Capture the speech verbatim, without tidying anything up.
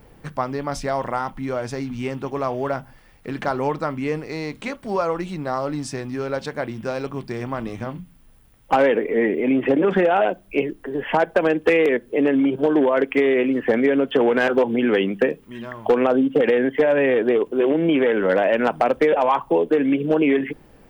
expande demasiado rápido, a veces hay viento, colabora, el calor también. Eh, ¿Qué pudo haber originado el incendio de la Chacarita de lo que ustedes manejan? A ver, eh, el incendio se da exactamente en el mismo lugar que el incendio de Nochebuena del dos mil veinte, Mirá. con la diferencia de, de, de un nivel, ¿verdad? En la parte de abajo del mismo nivel